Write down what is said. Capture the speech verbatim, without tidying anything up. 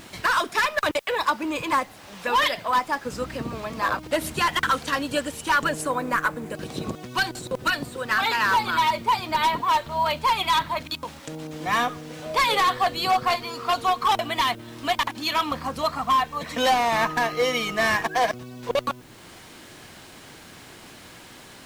Dan auta ne wanda irin abu ne ina zaune da kawata ka zo kai min wannan abu. Gaskiya dan auta ni je gaskiya ban so wannan abin da kake mu. Ban so ban so na gaya ma. Ta ina ya fado wai ta ina ka biyo. Na ta ina ka biyo kai ka zo kawai muna muna firan mu ka zo ka fado. La iri na.